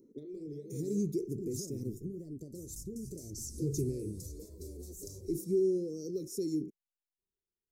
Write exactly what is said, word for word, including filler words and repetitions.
How do you get the best out of them? What do you mean? If you're, like, say you